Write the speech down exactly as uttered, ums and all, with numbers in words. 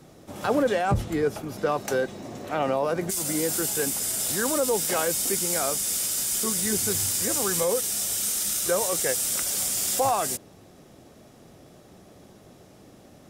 I wanted to ask you some stuff that, I don't know, I think people would be interested in. You're one of those guys, speaking of, who uses, do you have a remote? No? Okay. Fog.